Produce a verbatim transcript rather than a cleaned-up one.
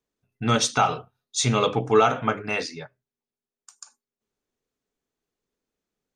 No és tal, sinó la popular magnèsia.